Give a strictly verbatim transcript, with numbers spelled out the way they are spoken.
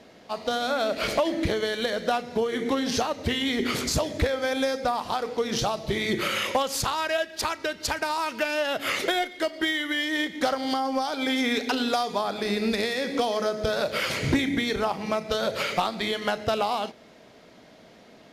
औखे वेले दा कोई कोई साथी, सौखे वेले दा हर कोई साथी, और सारे छड़ छड़ा गए। एक बीवी कर्मा वाली, अल्लाह वाली, नेक औरत, बीबी रहमत आंदी मैं तलाक